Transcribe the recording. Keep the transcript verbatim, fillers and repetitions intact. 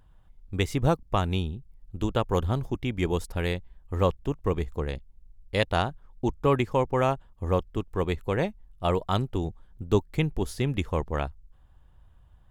বেছিভাগ পানী দুটা প্ৰধান সুঁতি ব্যৱস্থাৰে হ্ৰদটোত প্ৰৱেশ কৰে, এটা উত্তৰ দিশৰ পৰা হ্ৰদটোত প্ৰৱেশ কৰে আৰু আনটো দক্ষিণ-পশ্চিম দিশৰ পৰা।